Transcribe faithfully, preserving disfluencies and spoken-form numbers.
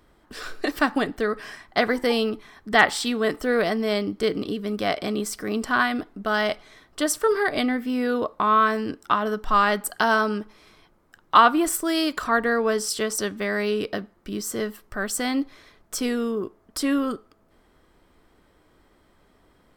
if I went through everything that she went through and then didn't even get any screen time. But just from her interview on Out of the Pods, um, obviously Carter was just a very abusive person to, to,